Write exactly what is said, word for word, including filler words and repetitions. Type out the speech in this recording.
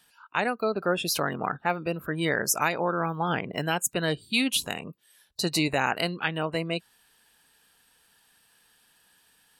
I don't go to the grocery store anymore. Haven't been for years. I order online, and that's been a huge thing to do that. And I know they make